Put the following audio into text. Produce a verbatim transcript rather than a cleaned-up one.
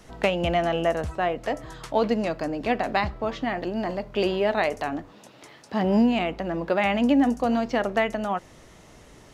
ഒക്കെ ഇങ്ങനെ നല്ല രസമായിട്ട് ഒതുങ്ങിയൊക്കെ നിൽക്കും കേട്ടോ. ബാക്ക് പോർഷൻ ആണെങ്കിലും നല്ല ക്ലിയർ ആയിട്ടാണ് ഭംഗിയായിട്ട് നമുക്ക് വേണമെങ്കിൽ നമുക്കൊന്ന് ചെറുതായിട്ടൊന്ന്